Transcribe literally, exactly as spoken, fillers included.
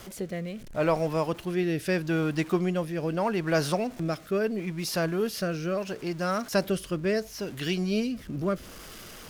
cette année? Alors on va retrouver les fèves de, des communes environnantes, les blasons, Marconne, Uby-Saint-Leu, Saint-Georges, Hesdin, Saint-Austrebès, Grigny, Boin.